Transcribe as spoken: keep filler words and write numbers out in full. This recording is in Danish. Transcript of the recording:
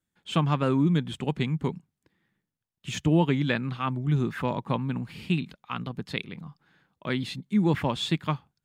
som har været ude med de store penge på. De store rige lande har mulighed for at komme med nogle helt andre betalinger. Og i sin iver for at sikre